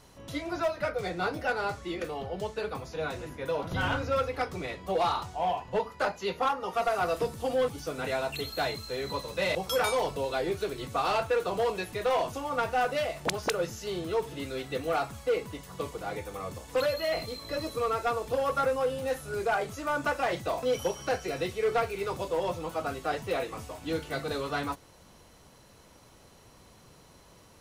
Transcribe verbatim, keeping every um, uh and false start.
キングジョージ革命何かなっていうのを思ってるかもしれないんですけど、キングジョージ革命とは、僕たちファンの方々と共に一緒に成り上がっていきたいということで、僕らの動画 YouTube にいっぱい上がってると思うんですけど、その中で面白いシーンを切り抜いてもらって TikTok で上げてもらうと。それでいっかげつの中のトータルのいいね数が一番高い人に僕たちができる限りのことをその方に対してやりますという企画でございます。